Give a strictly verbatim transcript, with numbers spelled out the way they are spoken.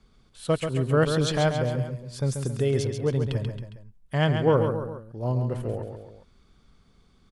Such reverses have been since the days of Whittington, and were long before.